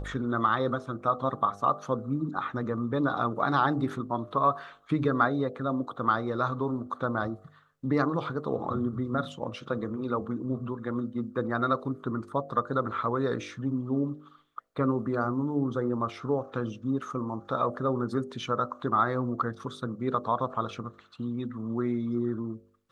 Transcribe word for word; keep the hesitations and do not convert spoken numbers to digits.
انا معايا مثلا ثلاث اربع ساعات فاضيين، احنا جنبنا او انا عندي في المنطقه في جمعيه كده مجتمعيه لها دور مجتمعي، بيعملوا حاجات أو- بيمارسوا انشطه جميله وبيقوموا بدور جميل جدا. يعني انا كنت من فتره كده من حوالي عشرين يوم كانوا بيعملوا زي مشروع تشجير في المنطقه وكده، ونزلت شاركت معاهم وكانت فرصه كبيره اتعرف على شباب كتير و